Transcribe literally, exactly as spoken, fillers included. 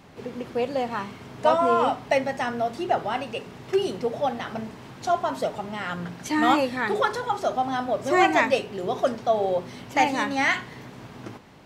รีเควสเลยค่ะก็เป็นประจำเนาะที่แบบว่าเด็กๆผู้หญิงทุกคนอ่ะมันชอบความสวยความงามใช่ค่ะทุกคนชอบความสวยความงามหมดไม่ว่าจะเด็กหรือว่าคนโตแต่ทีเนี้ย